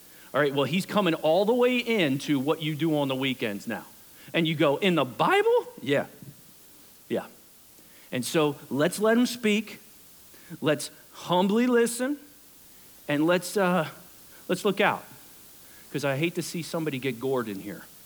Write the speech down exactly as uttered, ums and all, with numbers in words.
All right, well, he's coming all the way into what you do on the weekends now. And you go, in the Bible? Yeah, yeah. And so let's let him speak. Let's humbly listen. And let's uh, let's look out. Because I hate to see somebody get gored in here.